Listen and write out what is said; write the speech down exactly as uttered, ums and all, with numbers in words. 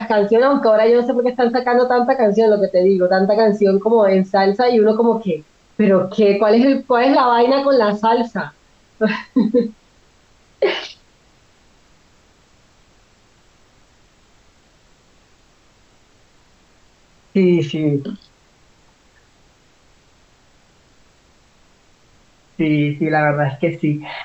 canciones, aunque ahora yo no sé por qué están sacando tanta canción, lo que te digo, tanta canción como en salsa y uno como que, pero qué, ¿cuál es el, cuál es la vaina con la salsa? Sí, sí, sí, sí, la verdad es que sí.